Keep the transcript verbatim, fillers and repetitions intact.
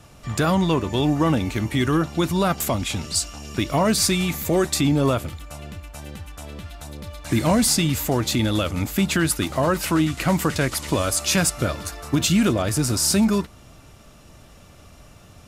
Downloadable running computer with lap functions, the R C fourteen eleven. The R C fourteen eleven features the R three Comfortex Plus chest belt, which utilizes a single